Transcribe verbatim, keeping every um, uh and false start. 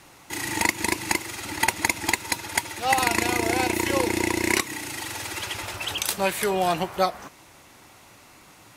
Oh no, we're out of fuel. No fuel line hooked up.